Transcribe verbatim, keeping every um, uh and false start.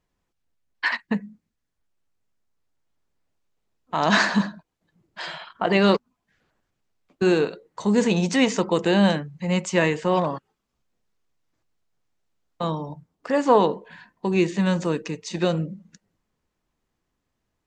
아, 아, 내가 그, 거기서 이 주 있었거든. 베네치아에서. 어, 그래서 거기 있으면서 이렇게 주변